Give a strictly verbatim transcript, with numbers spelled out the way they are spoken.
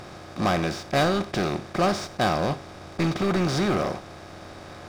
minus L two plus L including zero